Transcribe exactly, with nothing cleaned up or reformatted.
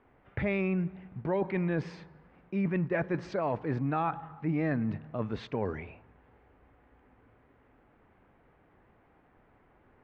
pain, brokenness, even death itself is not the end of the story.